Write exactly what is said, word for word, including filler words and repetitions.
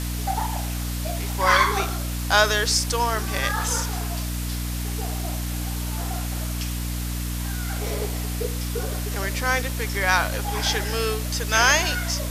before the other storm hits. And we're trying to figure out if we should move tonight